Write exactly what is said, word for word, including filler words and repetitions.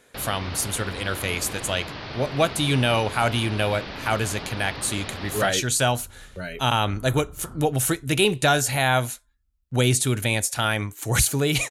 from some sort of interface that's like, what what do you know? How do you know it? How does it connect so you can refresh right. yourself? Right. Um, like what what will free, the game does have ways to advance time forcefully.